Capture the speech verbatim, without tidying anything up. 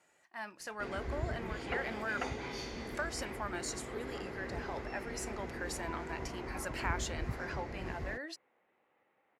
Um, so we're local and we're here and we're first and foremost just really eager to help. Every single person on that team has a passion for helping others.